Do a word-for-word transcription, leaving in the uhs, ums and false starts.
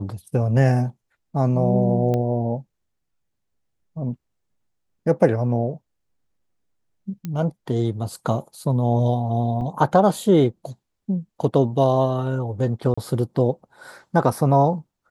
ですよね。あうん。のーあのやっぱりあの、なんて言いますか、その、新しいこ言葉を勉強すると、なんかその、